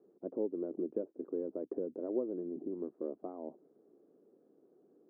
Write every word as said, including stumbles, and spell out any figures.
I told him as majestically as I could that I wasn't in the humor for a foul.